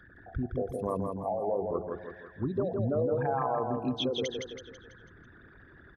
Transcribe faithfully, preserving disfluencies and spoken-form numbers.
people from all over. We don't know how each other